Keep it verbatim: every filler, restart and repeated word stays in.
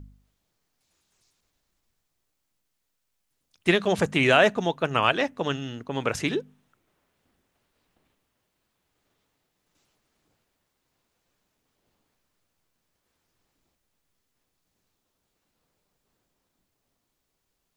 ¿Tienen como festividades, como carnavales, como en, como en Brasil?